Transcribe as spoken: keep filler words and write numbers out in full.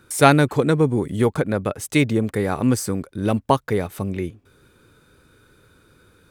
ꯁꯥꯟꯅ ꯈꯣꯠꯅꯕꯕꯨ ꯌꯣꯛꯈꯠꯅꯕ ꯁ꯭ꯇꯦꯗꯤꯌꯝ ꯀꯌꯥ ꯑꯃꯁꯨꯡ ꯂꯝꯄꯥꯛ ꯀꯌꯥ ꯐꯪꯂꯤ꯫